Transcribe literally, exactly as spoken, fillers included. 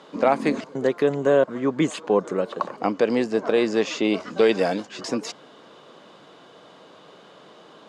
Trafic. De când iubiți sportul acesta? Am permis de treizeci și doi de ani și sunt